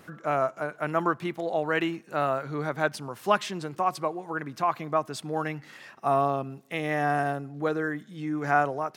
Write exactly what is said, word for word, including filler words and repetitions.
Uh, a, a number of people already uh, who have had some reflections and thoughts about what we're going to be talking about this morning. Um, and whether you had a lot